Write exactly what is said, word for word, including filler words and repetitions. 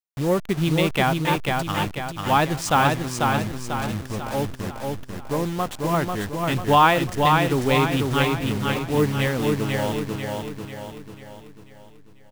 Nor could he make out, make out, why the size, the size, the size of ultimate, ultimate, grown much larger, and why it extended away behind, behind, ordinarily the wall.